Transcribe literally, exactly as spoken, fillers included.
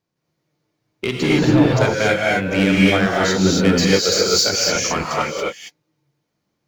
It didn't help that back then the Empire was in the midst of a secession conflict.